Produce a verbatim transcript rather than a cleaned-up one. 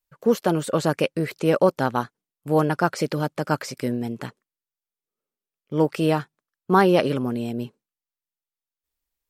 Kustannusosakeyhtiö Otava vuonna kaksituhattakaksikymmentä. Lukija Maija Ilmoniemi.